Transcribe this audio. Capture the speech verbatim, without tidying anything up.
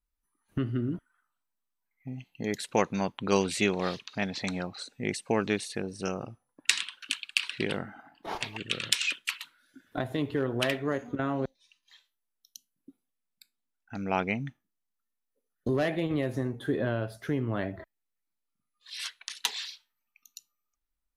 Mm-hmm. Okay. You export not Gauzy or anything else. You export this as uh, here. I think your lag right now. I'm lagging. Lagging as in uh, stream lag.